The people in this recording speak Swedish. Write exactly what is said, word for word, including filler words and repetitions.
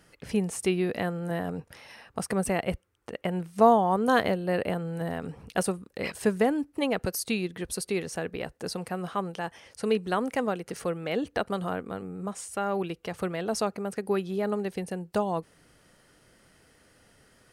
finns det ju en, vad ska man säga, ett en vana eller en alltså förväntningar på ett styrgrupps- och styrelsearbete som kan handla, som ibland kan vara lite formellt, att man har man massa olika formella saker man ska gå igenom. Det finns en dag